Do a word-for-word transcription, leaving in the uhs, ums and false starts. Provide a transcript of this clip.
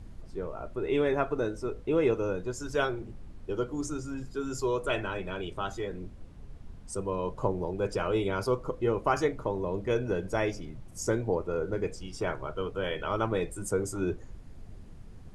就啊，不，因为他不能说，因为有的人就是像有的故事是，就是说在哪里哪里发现什么恐龙的脚印啊，说恐有发现恐龙跟人在一起生活的那个迹象嘛，对不对？然后他们也自称是